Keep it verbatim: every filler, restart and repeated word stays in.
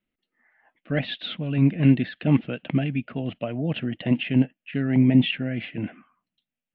Breast swelling and discomfort may be caused by water retention during menstruation.